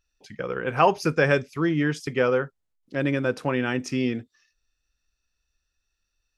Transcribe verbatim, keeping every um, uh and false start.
together. It helps that they had three years together, ending in that twenty nineteen.